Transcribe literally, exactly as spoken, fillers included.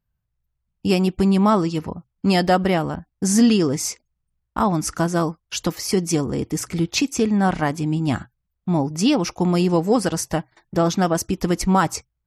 Я не понимала его, не одобряла, злилась. А он сказал, что все делает исключительно ради меня. Мол, девушку моего возраста должна воспитывать мать,